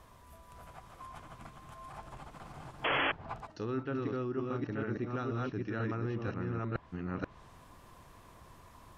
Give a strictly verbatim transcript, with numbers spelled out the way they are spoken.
Todo el plástico de Europa que no es reciclado hay que tirar al mar Mediterráneo.